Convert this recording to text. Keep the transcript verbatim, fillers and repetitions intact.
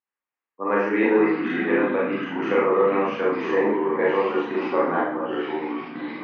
La majoria d'edificis eren petits conservadors en el seu disseny i propers als estils vernacles.